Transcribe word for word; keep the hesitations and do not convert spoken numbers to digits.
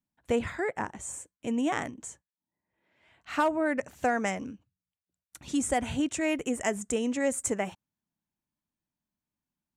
they hurt us in the end. Howard Thurman, he said, hatred is as dangerous to the